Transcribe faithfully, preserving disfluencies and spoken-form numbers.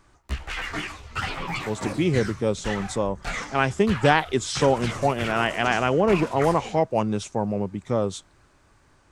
I'm supposed to be here because so and so. And I think that is so important. And I and I and I want to I want to harp on this for a moment because